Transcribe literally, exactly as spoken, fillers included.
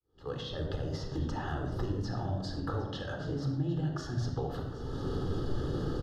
for a showcase into how theatre, arts and culture is made accessible for